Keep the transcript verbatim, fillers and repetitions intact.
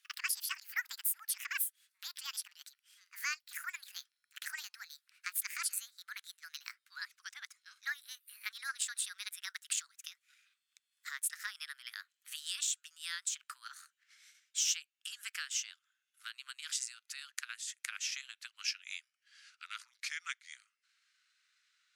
מקווה שאפשר לבלום את ההתעצמות של חמאס בכלי הנשק המדויקים. אבל ככל הנראה, וככל הידוע לי, ההצלחה של זה היא בוא נגיד לא מלאה. וואי, יש פה כותרת, נו? לא, אני לא הראשון שאומר את זה גם בתקשורת, כן? ההצלחה איננה מלאה, ויש בניין של כוח שאם וכאשר, ואני מניח שזה יותר כאשר יותר מאשר אם, אנחנו כן נגיע